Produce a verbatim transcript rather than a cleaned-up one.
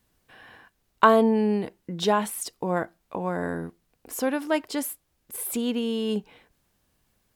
unjust or or sort of like just seedy